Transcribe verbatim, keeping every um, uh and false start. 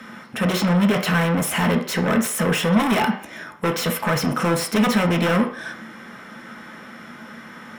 Traditional media time is headed towards social media, which of course includes digital video,